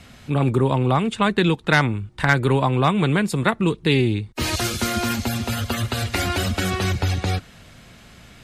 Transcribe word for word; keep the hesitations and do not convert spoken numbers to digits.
นอมกรูอองล้องឆ្លើយទៅលោកត្រាំថាក្រូអង់ឡង់មិនមែនសម្រាប់លក់ទេ